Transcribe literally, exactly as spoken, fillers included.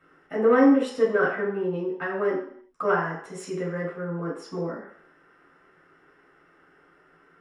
And though I understood not her meaning, I went glad to see the red room once more.